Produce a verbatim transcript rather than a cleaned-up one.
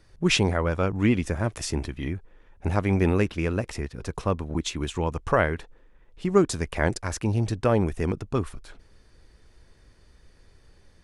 Wishing, however, really to have this interview, and having been lately elected at a club of which he was rather proud, he wrote to the Count asking him to dine with him at the Beaufort.